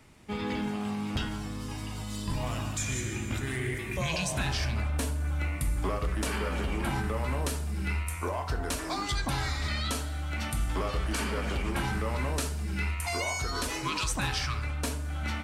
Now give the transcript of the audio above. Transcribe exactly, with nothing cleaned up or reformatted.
One, two, three, four. Major station. A lot of people got the blues and don't know it. Rockin' the blues. A lot of people got the blues and don't know it. Rockin' the blues. Major station.